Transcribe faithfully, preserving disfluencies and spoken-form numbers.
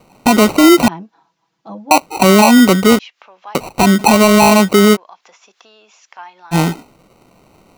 At the same time, a walk along the bridge provides an unparalleled view of the city's skyline.